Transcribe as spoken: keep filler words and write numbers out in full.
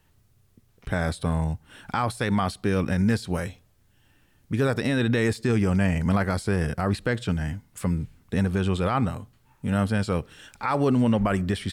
passed on, I'll say my spiel in this way. Because at the end of the day, it's still your name. And like I said, I respect your name from the individuals that I know. You know what I'm saying? So I wouldn't want nobody disrespect